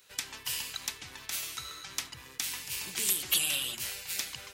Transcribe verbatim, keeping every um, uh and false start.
Big game.